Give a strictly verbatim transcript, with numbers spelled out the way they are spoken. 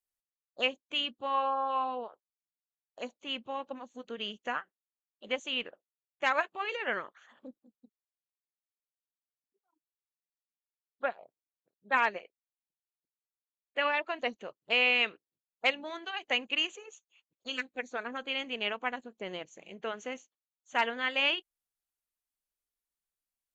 Es tipo, es tipo como futurista. Es decir, ¿te hago spoiler o no? Bueno, dale, te voy a dar contexto. Eh, el mundo está en crisis y las personas no tienen dinero para sostenerse. Entonces, sale una ley